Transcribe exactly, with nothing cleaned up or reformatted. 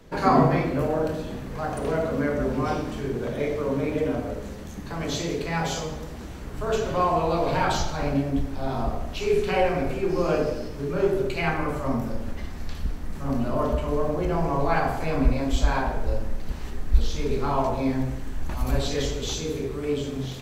Call meeting to order. I'd like to welcome everyone to the April meeting of the Cumming City Council. First of all, a little house cleaning. Uh, Chief Tatum, if you would, remove the camera from the from the auditorium. We don't allow filming inside of the, the City Hall again unless there's specific reasons.